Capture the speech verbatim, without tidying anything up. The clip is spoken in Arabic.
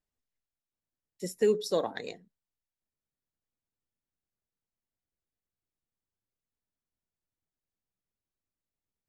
تستوي بسرعة يعني.